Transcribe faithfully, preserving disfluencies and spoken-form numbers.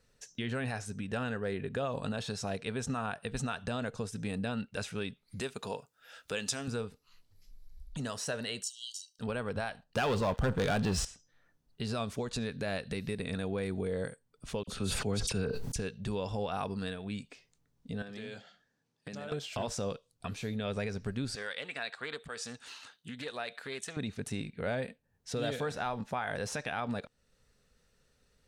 your joint has to be done and ready to go. And that's just like, if it's not, if it's not done or close to being done, that's really difficult. But in terms of, you know, seven, eight, whatever, that, that was all perfect. I just, it's unfortunate that they did it in a way where folks was forced to, to do a whole album in a week. You know what I mean? Yeah. And then also, I'm sure you know, as like as a producer or any kind of creative person, you get like creativity fatigue, right? So that yeah. first album, fire. The second album, like,